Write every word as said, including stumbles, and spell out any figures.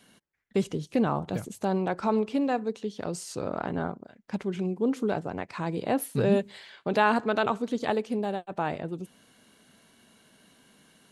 Richtig, genau. Das ja. ist dann, da kommen Kinder wirklich aus äh, einer katholischen Grundschule, also einer K G S. Mhm. Äh, und da hat man dann auch wirklich alle Kinder dabei. Also das